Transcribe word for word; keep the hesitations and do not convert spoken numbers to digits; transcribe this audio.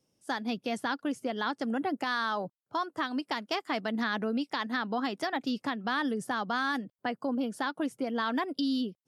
ศาลให้แก่สาวคริสเตียนลาวจำนวนดังกล่าวพร้อมทั้งมีการแก้ไขปัญหาโดยมีการห้ามบ่ให้เจ้าหน้าที่ขันบ้านหรือชาวบ้านไปข่มเหงสาวคริสเตียนลาวนั่นอีก